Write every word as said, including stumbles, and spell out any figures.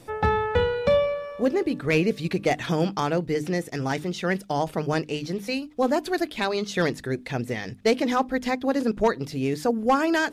Wouldn't it be great if you could get home, auto, business, and life insurance all from one agency? Well, that's where the Cowie Insurance Group comes in. They can help protect what is important to you, so why not